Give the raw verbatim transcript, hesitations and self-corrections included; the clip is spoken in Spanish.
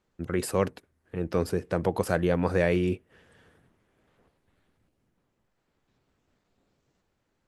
resort, entonces tampoco salíamos de ahí.